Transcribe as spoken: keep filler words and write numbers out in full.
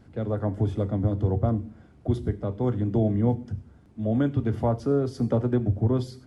chiar dacă am fost și la campionatul european, cu spectatori în două mii opt. În momentul de față sunt atât de bucuros